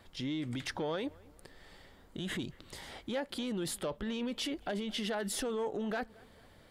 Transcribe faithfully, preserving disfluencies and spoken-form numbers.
de Bitcoin. Enfim. E aqui no Stop Limit a gente já adicionou um gatilho.